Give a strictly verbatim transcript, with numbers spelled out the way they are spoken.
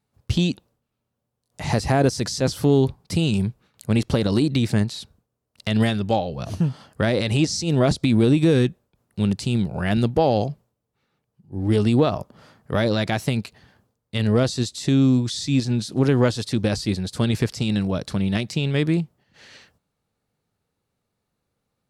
Pete has had a successful team when he's played elite defense and ran the ball well, right? And he's seen Russ be really good when the team ran the ball really well, right? Like, I think in Russ's two seasons, what are Russ's two best seasons? twenty fifteen and what, twenty nineteen maybe?